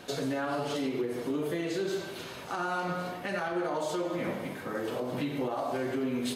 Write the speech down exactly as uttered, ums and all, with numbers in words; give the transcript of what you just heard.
analogy with blue phases. Um, and I would also, you know, encourage all the people out there doing